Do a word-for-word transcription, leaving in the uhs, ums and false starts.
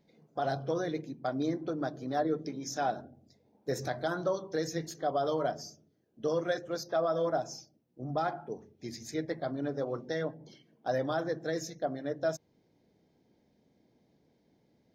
para todo el equipamiento y maquinaria utilizada, destacando tres excavadoras, dos retroexcavadoras, un Vactor, diecisiete camiones de volteo, además de trece camionetas